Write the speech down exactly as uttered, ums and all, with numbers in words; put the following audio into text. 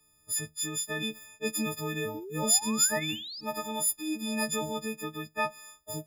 設置をしたり、駅のトイレを様式にしたり、またはスピーディーな情報提供といった